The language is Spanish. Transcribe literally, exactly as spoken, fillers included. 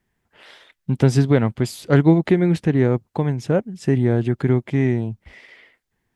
Entonces, bueno, pues algo que me gustaría comenzar sería, yo creo que